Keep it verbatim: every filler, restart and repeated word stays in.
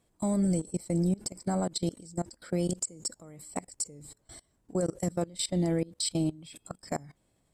Only if a new technology is not created or effective will evolutionary change occur.